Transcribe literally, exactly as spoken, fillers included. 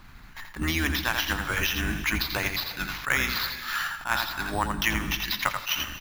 The New International Version translates the phrase as the one doomed to destruction.